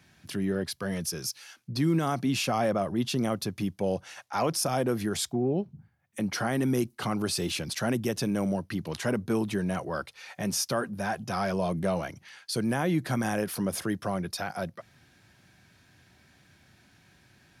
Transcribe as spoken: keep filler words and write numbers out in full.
through your experiences. Do not be shy about reaching out to people outside of your school and trying to make conversations, trying to get to know more people, try to build your network and start that dialogue going. So now you come at it from a three-pronged attack.